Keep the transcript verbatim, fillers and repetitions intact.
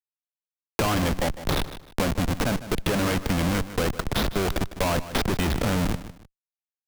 Dynavox, when his attempt at generating an earthquake was thwarted by Slydius only.